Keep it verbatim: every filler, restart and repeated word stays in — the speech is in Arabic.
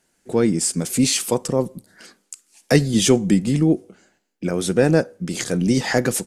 كويس، مفيش فترة اي جوب بيجيله لو زبالة بيخليه حاجة في